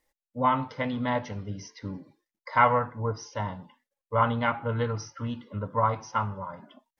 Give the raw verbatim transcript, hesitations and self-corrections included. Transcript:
One can imagine these two, covered with sand, running up the little street in the bright sunlight,